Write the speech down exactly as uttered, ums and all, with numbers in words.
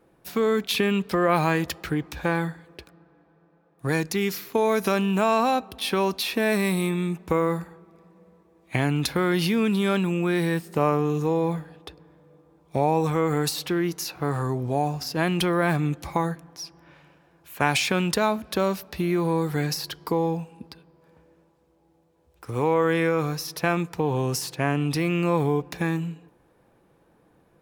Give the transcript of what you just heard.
virgin bride prepared, ready for the nuptial chamber, and her union with the Lord. All her streets, her walls and ramparts, fashioned out of purest gold. Glorious temple standing open,